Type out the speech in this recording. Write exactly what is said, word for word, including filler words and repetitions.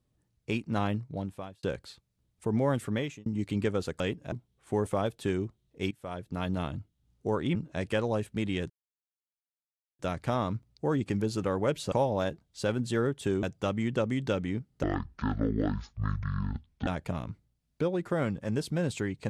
eight nine one five six. For more information, you can give us a call at four five two, eight five nine nine or even at get a life media dot com, or you can visit our website, call at seven zero two at w w w dot get a life media dot com. Billy Crone and this ministry can